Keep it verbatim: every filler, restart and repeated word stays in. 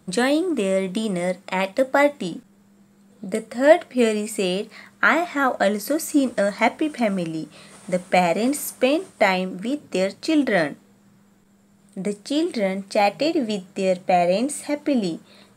enjoying their dinner at a party. The third fairy said, I have also seen a happy family. The parents spent time with their children. The children chatted with their parents happily.